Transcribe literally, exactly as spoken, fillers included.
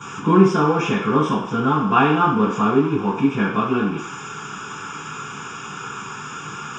एकोणिसावो शेंकडो सोंपतना बायलां बर्फावेली हॉकी खेळपाक लागलीं.